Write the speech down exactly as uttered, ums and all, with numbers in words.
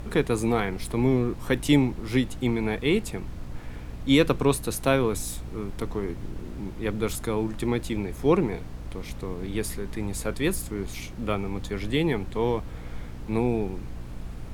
это знаем, что мы хотим жить именно этим, и это просто ставилось в такой, я бы даже сказал, ультимативной форме, то, что если ты не соответствуешь данным утверждениям, то, ну,